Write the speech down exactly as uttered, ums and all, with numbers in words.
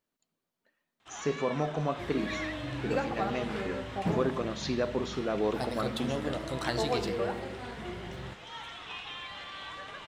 Se formó como actriz, pero finalmente fue reconocida por su labor como artista.